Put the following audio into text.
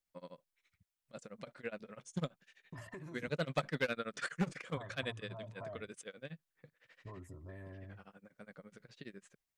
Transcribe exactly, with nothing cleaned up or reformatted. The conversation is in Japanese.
まあ、そのバックグラウンドの、上の方のバックグラウンドのところとかも兼ねてみたいなところですよね。そうですよね。いやー、なかなか難しいです